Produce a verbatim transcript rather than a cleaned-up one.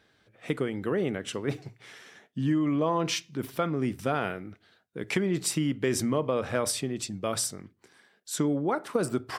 Hey Going Green, actually, you launched the Family Van, a community-based mobile health unit in Boston. So what was the